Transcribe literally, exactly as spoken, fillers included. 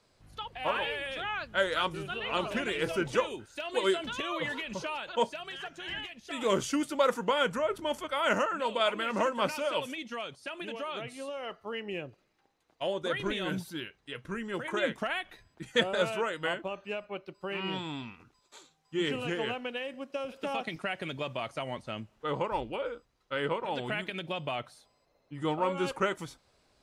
Stop buying hey, drugs. Hey, I'm just, I'm kidding. It's a joke. Sell me Wait, some too or you're getting shot. Sell me some too or you're getting shot. You gonna shoot somebody for buying drugs, motherfucker? I ain't hurting no, nobody, I'm man. I'm hurting myself. Selling me drugs. Sell me you the drugs. Regular or premium? I want that premium, premium shit. Yeah, premium, premium crack. crack? Yeah, that's right, right, man. I'll pump you up with the premium. Mm. Yeah, you like yeah. a lemonade with those stuff? The fucking crack in the glove box. I want some. Wait, hold on. What? Hey, hold There's on. The crack you, in the glove box. You gonna run right. this crack for?